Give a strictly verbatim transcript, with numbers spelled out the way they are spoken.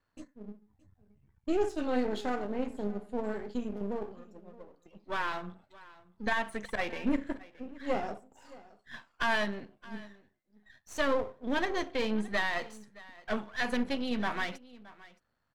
He was familiar with Charlotte Mason before he even wrote Lines of Nobility. Wow. Wow. That's exciting. Yes. Um, so one of the things that, um, as I'm thinking about my